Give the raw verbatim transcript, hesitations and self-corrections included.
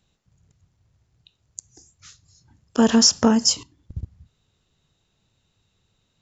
пора спать